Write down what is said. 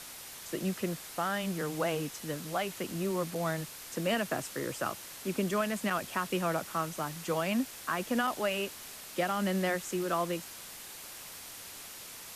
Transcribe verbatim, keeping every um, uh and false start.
so that you can find your way to the life that you were born to manifest for yourself. You can join us now at kathy heller dot com slash join. I cannot wait. Get on in there, see what all these